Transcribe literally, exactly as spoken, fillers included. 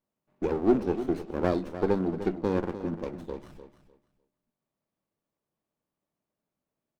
i alguns dels seus treballs foren objecte de recompenses.